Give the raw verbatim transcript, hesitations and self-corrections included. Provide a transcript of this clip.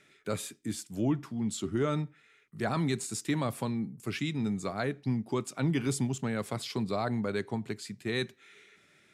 Das ist wohltuend zu hören. Wir haben jetzt das Thema von verschiedenen Seiten kurz angerissen, muss man ja fast schon sagen, bei der Komplexität.